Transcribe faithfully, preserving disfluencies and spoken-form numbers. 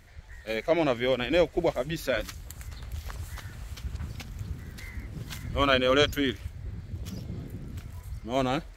E, kama unavyoona eneo kubwa kabisa yani. Unaona eneo letu hili. Unaona eh?